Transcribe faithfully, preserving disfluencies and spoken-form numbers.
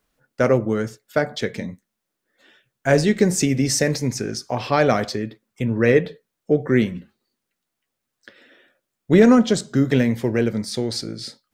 that are worth fact-checking. As you can see, these sentences are highlighted in red or green. We are not just Googling for relevant sources.